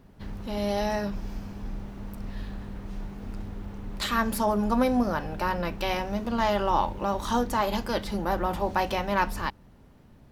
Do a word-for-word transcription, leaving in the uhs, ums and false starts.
แกไทม์โซนก็ไม่เหมือนกันนะแกไม่เป็นไรหรอกเราเข้าใจถ้าเกิดถึงแบบเราโทรไปแกไม่รับสาย